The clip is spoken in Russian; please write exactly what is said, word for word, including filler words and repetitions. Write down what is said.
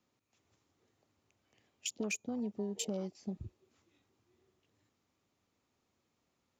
что что не получается